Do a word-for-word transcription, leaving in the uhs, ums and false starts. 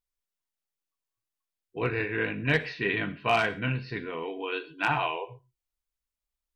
What had ran next to him five minutes ago was now